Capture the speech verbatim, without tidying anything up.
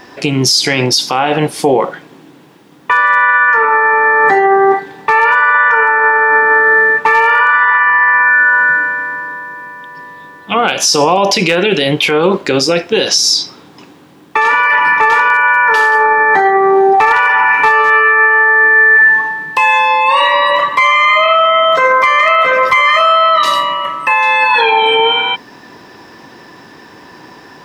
in strings five and four. Alright, so all together the intro goes like this.